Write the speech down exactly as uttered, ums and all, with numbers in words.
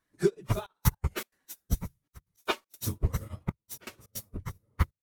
Goodbye.